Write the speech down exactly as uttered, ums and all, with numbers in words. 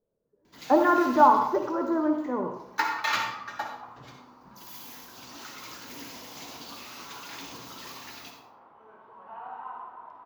Another dog secretly shows.